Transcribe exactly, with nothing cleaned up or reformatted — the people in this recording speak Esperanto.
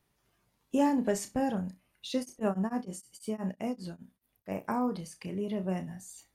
Ian vesperon ŝi spionadis sian edzon kaj aŭdis, ke li revenas.